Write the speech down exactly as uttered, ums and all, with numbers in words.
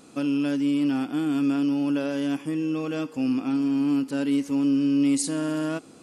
الذين آمنوا لا يحل لكم أن ترثوا النساء